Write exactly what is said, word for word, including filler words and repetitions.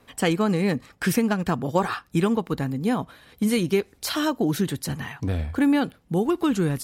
자, 이거는 그 생강 다 먹어라 이런 것보다는요. 이제 이게 차하고 옷을 줬잖아요. 네. 그러면 먹을 걸 줘야지